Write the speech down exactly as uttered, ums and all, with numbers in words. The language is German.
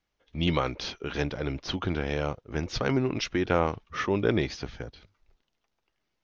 Niemand rennt einem Zug hinterher, wenn zwei Minuten später schon der nächste fährt.